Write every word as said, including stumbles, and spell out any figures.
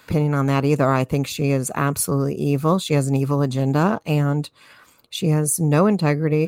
opinion on that either. I think she is absolutely evil. She has an evil agenda, and she has no integrity.